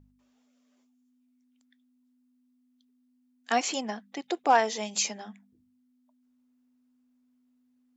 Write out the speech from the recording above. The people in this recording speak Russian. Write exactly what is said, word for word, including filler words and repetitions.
афина ты тупая женщина